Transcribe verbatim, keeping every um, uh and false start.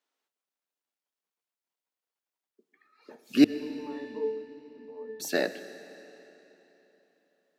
Give me my book, the boy said.